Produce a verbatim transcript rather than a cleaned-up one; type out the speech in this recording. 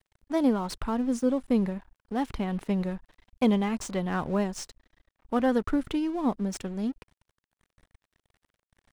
Then he lost part of his little finger, left-hand finger, in an accident out west. What other proof do you want, Mister Link?"